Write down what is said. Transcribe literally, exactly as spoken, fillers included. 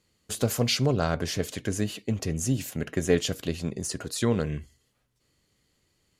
Gustav von Schmoller beschäftigte sich intensiv mit gesellschaftlichen Institutionen.